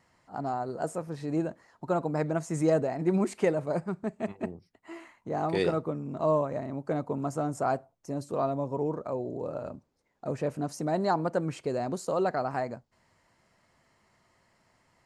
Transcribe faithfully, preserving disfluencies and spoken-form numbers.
أنا للأسف الشديد ممكن أكون باحب نفسي زيادة، يعني دي مشكلة فاهم؟ إمم، يعني ممكن أوكي. أكون آه، يعني ممكن أكون مثلًا ساعات في ناس تقول عليّا مغرور أو أو شايف نفسي، مع إني عامةً مش كده. يعني بُص أقول لك على حاجة